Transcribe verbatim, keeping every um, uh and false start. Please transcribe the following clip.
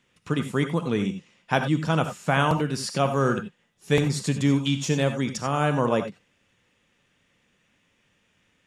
pretty frequently. Have you kind of found or discovered things to do each and every time, or like